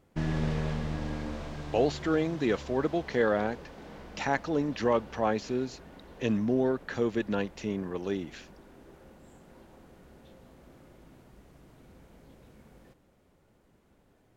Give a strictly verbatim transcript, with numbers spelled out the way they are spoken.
Bolstering the Affordable Care Act, tackling drug prices, and more COVID nineteen relief.